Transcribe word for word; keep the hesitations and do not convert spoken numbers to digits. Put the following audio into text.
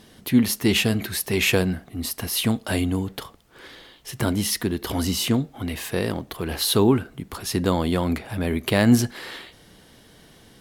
Tulle Station to Station, d'une station à une autre. C'est un disque de transition, en effet, entre la soul du précédent Young Americans